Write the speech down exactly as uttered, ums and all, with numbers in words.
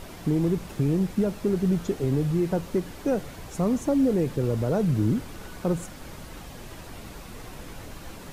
මේ මොකද කේන්තියක් තුළ තිබිච්ච එනර්ජි එකත් එක්ක සංසන්දනය කරලා බලද්දී අර